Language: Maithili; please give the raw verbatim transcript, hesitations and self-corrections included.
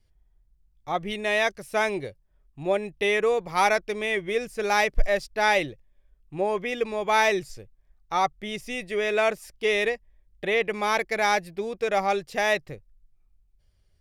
अभिनयक सङ्ग, मोन्टेरो भारतमे विल्स लाइफस्टाइल, मोविल मोबाइल्स आ पीसी ज्वेलर्स केर ट्रेडमार्क राजदूत रहल छथि।